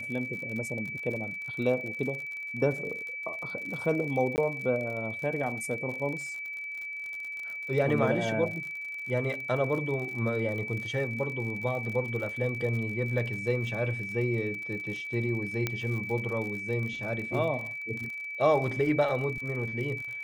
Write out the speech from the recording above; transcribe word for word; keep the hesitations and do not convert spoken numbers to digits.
أفلام تبقى مثلًا بتتكلم عن أخلاق وكده، ده ف خ خلّى الموضوع بقى خارج عن السيطرة خالص. يعني وإن معلش بقى برضه، يعني أنا برضه ما يعني كنت شايف برضه بعض برضه الأفلام كان يجيب لك إزاي مش عارف إزاي ت تشتري وإزاي تشم بودرة وإزاي مش عارف إيه، آه. وتل آه، وتلاقيه بقى مدمن وتلاقيه